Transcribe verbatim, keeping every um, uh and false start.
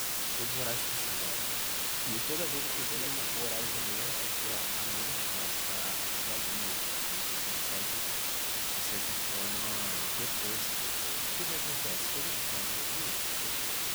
todos os horários possíveis. E toda vez que eu tenho um horário de manhã, porque a mente está sozinha, consegue, de certa forma, ter força. O que que acontece? Quando a gente vai dormir,